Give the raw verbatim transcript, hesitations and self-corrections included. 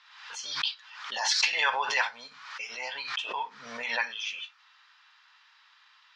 la sclérodermie et l'érythromélalgie.